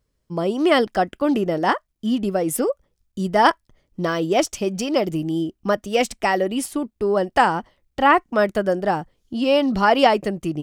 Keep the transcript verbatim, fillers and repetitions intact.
ಮೈಮ್ಯಾಲ್ ಕಟ್ಕೊಂಡೀನಲಾ ಈ ಡಿವೈಸು ಇದ ನಾ ಎಷ್ಟ್ ಹೆಜ್ಜಿ ನಡದೀನಿ ಮತ್ ಎಷ್ಟ್ ಕ್ಯಾಲೋರಿ ಸುಟ್ಟು ಅಂತ ಟ್ರಾಕ್ ಮಾಡ್ತದಂದ್ರ ಏನ್ ಭಾರಿ ಆಯ್ತಂತೀನಿ.